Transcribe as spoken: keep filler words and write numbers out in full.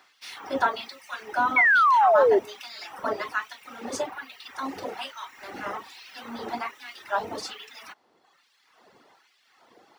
คือตอนนี้ทุกคนก็มีภาวะแบบนี้กันหลายคนนะคะแต่คุณไม่ใช่คนเดียวที่ต้องถูกให้ออกนะคะยังมีพนักงานอีกร้อยกว่าชีวิตเลยค่ะ